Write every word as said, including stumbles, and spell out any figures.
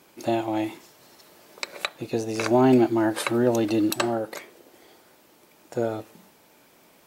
that way, because these alignment marks really didn't work. The